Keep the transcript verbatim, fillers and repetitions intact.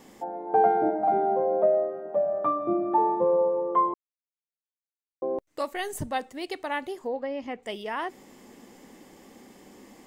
तो फ्रेंड्स बर्थवे के पराठे हो गए हैं तैयार।